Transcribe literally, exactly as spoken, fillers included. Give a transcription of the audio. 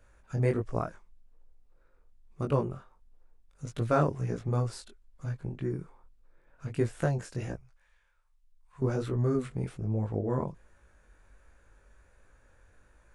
I made reply, Madonna, as devoutly as most I can do, I give thanks to him who has removed me from the mortal world.